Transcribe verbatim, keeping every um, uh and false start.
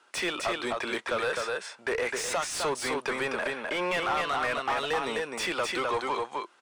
till, till att du inte lyckades, lyckades. Det är exakt, exakt så du inte vinner. vinner. Ingen, Ingen annan är en anledning till att du gav upp.